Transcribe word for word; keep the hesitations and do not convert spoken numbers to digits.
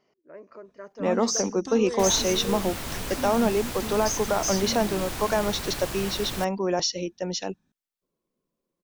nii rohkem kui põhikoosseisu mahub ja Tauno Lipu tulekuga on lisandunud kogemust ja stabiilsus mängu ülesehitamisel.